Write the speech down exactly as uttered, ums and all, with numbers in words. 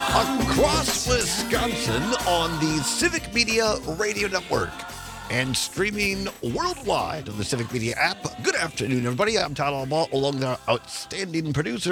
across Wisconsin on the Civic Media Radio Network and streaming worldwide on the Civic Media app. Good afternoon, everybody. I'm Todd Albaugh, along with our outstanding producer,